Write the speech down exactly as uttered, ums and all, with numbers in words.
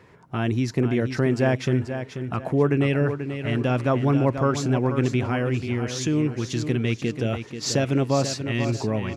Uh, and he's going to be our transaction, transaction uh, coordinator. coordinator. And uh, I've got and one more person that we're going to be hiring here soon, which is going to make it uh, seven of us and growing.